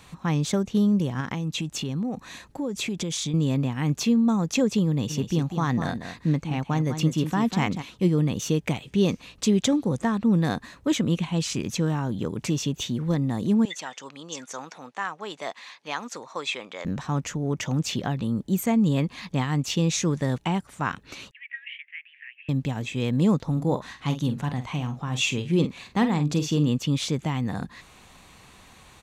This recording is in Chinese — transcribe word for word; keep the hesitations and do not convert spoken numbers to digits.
欢迎收听两岸安居节目。过去这十年，两岸经贸究竟有哪些变化呢？那么台湾的经济发展又有哪些改变？至于中国大陆呢？为什么一开始就要有这些提问呢？因为角逐明年总统大位的两组候选人抛出重启二零一三年两岸签署的 A C F A。表决没有通过，还引发了太阳花学运。当然，这些年轻世代呢，